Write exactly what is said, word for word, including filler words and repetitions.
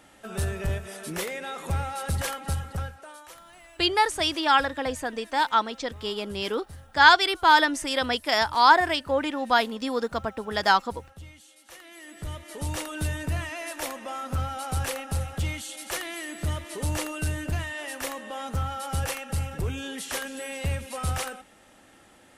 பின்னர் செய்தியாளர்களை சந்தித்த அமைச்சர் கே என் நேரு, காவிரி பாலம் சீரமைக்க ஆறரை கோடி ரூபாய் நிதி ஒதுக்கப்பட்டுள்ளதாகவும்,